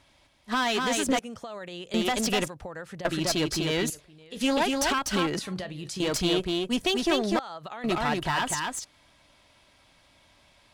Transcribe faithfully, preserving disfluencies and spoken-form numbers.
Hi, Hi, this is Megan Cloherty, investigative Invest- reporter for W T O P News. If you like, if you like top, top news from W T O P, we think, we you'll think you'll love our new, our podcast. new podcast.